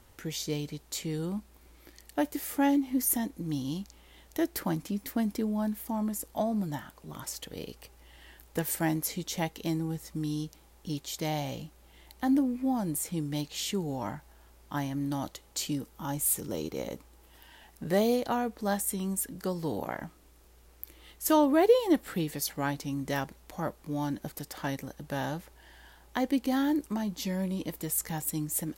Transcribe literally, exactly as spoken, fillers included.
appreciated too, like the friend who sent me the twenty twenty-one Farmer's Almanac last week, the friends who check in with me each day, and the ones who make sure I am not too isolated. They are blessings galore. So already in a previous writing dubbed part one of the title above, I began my journey of discussing some